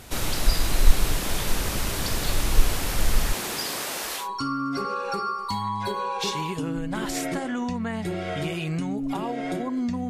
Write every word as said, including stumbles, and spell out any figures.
Și în asta lume ei nu au un nume.